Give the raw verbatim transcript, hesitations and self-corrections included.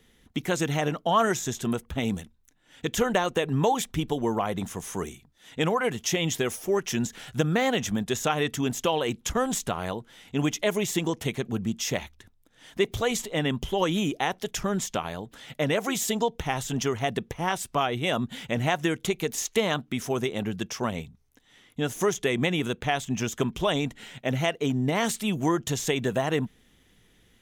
because it had an honor system of payment. It turned out that most people were riding for free. In order to change their fortunes, the management decided to install a turnstile in which every single ticket would be checked. They placed an employee at the turnstile, and every single passenger had to pass by him and have their ticket stamped before they entered the train. You know, the first day, many of the passengers complained and had a nasty word to say to that employee.